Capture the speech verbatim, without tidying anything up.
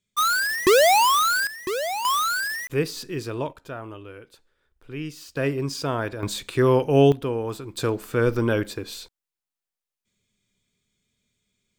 This is a lockdown alert. Please stay inside and secure all doors until further notice.